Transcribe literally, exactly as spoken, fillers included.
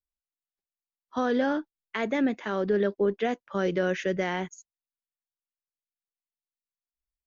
حالا عدم تعادل قدرت پایدار شده است.